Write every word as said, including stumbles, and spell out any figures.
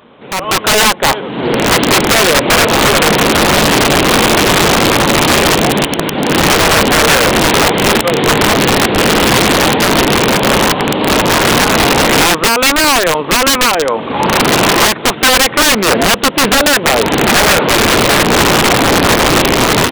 Papakalaga. Zalewają, zalewają. Jak to w tej reklamie, no to ty zalewaj.